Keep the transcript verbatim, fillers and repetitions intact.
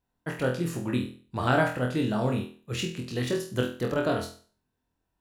महाराष्ट्रांतली फुगडी, महाराष्ट्रांतली लावणी अशे कितलेशेच नृत्य प्रकार आसात.